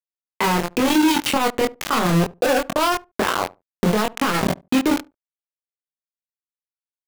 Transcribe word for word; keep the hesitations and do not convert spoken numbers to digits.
at daily chat dot com or buzzsprout dot com. You can